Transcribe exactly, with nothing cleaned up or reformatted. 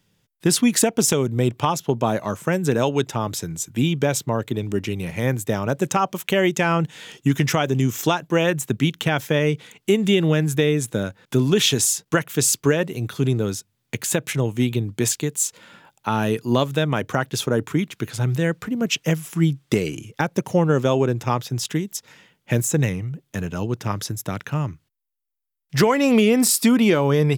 This week's episode made possible by our friends at Elwood Thompson's, the best market in Virginia, hands down. At the top of Carytown, you can try the new flatbreads, the Beat Cafe, Indian Wednesdays, the delicious breakfast spread, including those exceptional vegan biscuits. I love them. I practice what I preach because I'm there pretty much every day at the corner of Elwood and Thompson Streets, hence the name, and at elwood thompsons dot com. Joining me in studio in